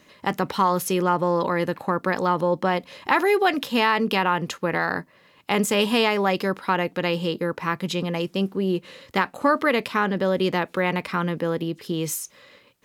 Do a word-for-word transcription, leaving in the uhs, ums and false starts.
at the policy level or the corporate level, but everyone can get on Twitter and say, hey, I like your product, but I hate your packaging. And I think we that corporate accountability, that brand accountability piece